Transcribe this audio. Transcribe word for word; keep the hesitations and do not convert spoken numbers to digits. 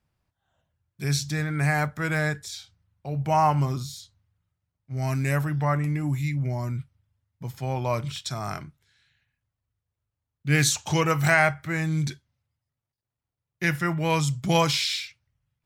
This didn't happen at Obama's one. Everybody knew he won before lunchtime. This could have happened if it was Bush